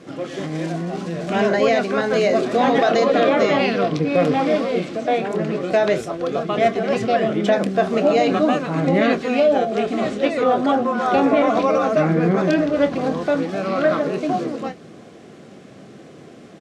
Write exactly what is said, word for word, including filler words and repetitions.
Manda Yari, manda Yari. ¿Cómo va dentro de cabeza? Chaco, pejme que hay.